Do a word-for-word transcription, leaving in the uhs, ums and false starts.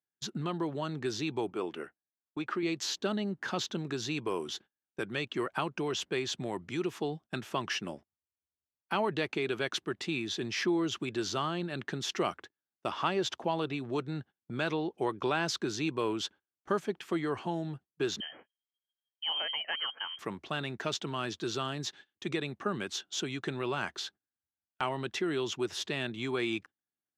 Number one Gazebo Builder. We create stunning custom gazebos that make your outdoor space more beautiful and functional. Our decade of expertise ensures we design and construct the highest quality wooden, metal, or glass gazebos perfect for your home business. From planning customized designs to getting permits so you can relax. Our materials withstand U A E